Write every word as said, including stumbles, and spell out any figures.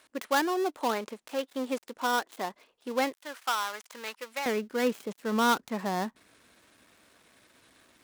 but when on the point of taking his departure, he went so far as to make a very gracious remark to her.